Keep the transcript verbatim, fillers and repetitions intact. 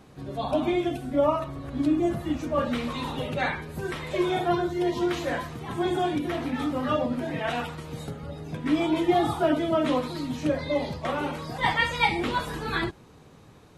我给一个指标，你明天自己去报警。是今天他们今天休息，所以说你这个警情走到我们这里来了。你明天市长监管所自己去弄，好吧？是他现在人多势众嘛。